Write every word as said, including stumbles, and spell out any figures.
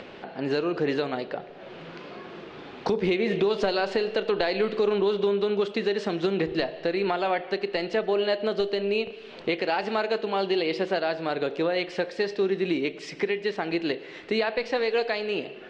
आणि जरूर घरी जाऊन ऐका. खूप हेवी डोस झाला असेल तर तो डायल्यूट करून रोज दोन दोन गोष्टी जरी समजून घेतल्या तरी मला वाटतं की त्यांच्या बोलण्यातनं जो त्यांनी एक राजमार्ग तुम्हाला दिला, यशाचा राजमार्ग, किंवा एक सक्सेस स्टोरी दिली, एक सिक्रेट जे सांगितले, ते यापेक्षा वेगळं काही नाही आहे.